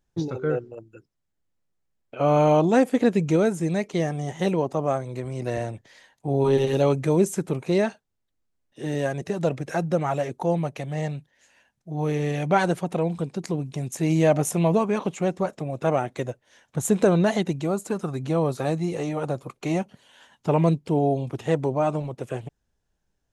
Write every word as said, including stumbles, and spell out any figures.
لا لا مستقر. لا لا. آه والله فكرة الجواز هناك يعني حلوة طبعا، جميلة يعني. ولو اتجوزت تركيا، آه، يعني تقدر بتقدم على إقامة كمان، وبعد فترة ممكن تطلب الجنسية، بس الموضوع بياخد شوية وقت ومتابعة كده. بس انت من ناحية الجواز تقدر تتجوز عادي أي واحدة تركية، طالما انتوا بتحبوا بعض ومتفاهمين.